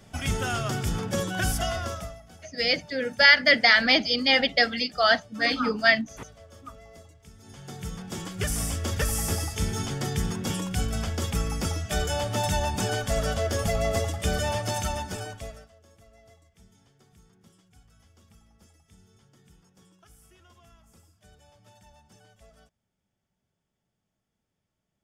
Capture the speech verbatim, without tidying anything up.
Ways to repair the damage inevitably caused by humans.